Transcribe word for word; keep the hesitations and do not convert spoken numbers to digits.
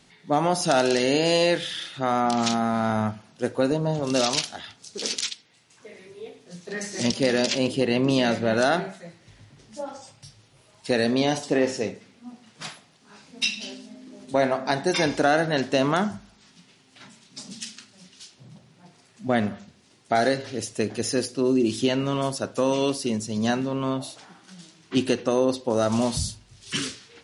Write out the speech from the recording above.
Vamos a leer. Uh, recuérdenme dónde vamos. Ah. En, Jer- en Jeremías, ¿verdad? Jeremías trece. Bueno, antes de entrar en el tema, bueno, Padre, este, que seas tú dirigiéndonos a todos y enseñándonos y que todos podamos